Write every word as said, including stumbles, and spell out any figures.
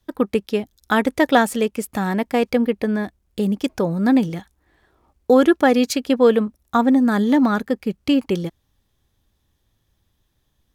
കുട്ടിക്ക് അടുത്ത ക്ലാസ്സിലേക്ക് സ്ഥാനക്കയറ്റം കിട്ടുന്ന് എനിക്ക് തോന്നണില്ല. ഒരു പരീക്ഷയ്ക്ക് പോലും അവന് നല്ല മാർക്ക് കിട്ടിയിട്ടില്ല.